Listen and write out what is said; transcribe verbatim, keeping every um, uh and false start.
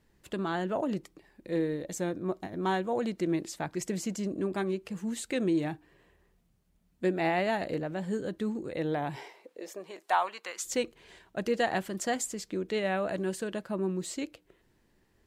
Det er meget alvorligt, øh, altså meget alvorlig demens faktisk. Det vil sige, at de nogle gange ikke kan huske mere, hvem er jeg, eller hvad hedder du, eller sådan helt dagligdags ting. Og det, der er fantastisk jo, det er jo, at når så der kommer musik,